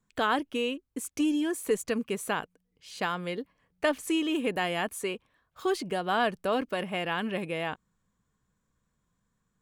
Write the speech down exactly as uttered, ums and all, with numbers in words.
کار کے stereo system کے ساتھ شامل تفصیلی ہدایات سے خوشگوار طور پر حیران رہ گیا۔